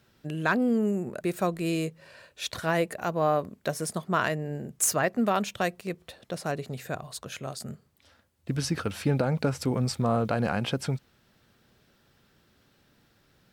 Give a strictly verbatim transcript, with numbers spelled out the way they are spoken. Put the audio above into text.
langen B V G-Streik, aber dass es nochmal einen zweiten Warnstreik gibt, das halte ich nicht für ausgeschlossen. Liebe Sigrid, vielen Dank, dass du uns mal deine Einschätzung